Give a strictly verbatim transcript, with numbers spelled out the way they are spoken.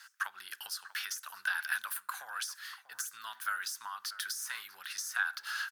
probably also pissed on that. And of course, it's not very smart to say what he said,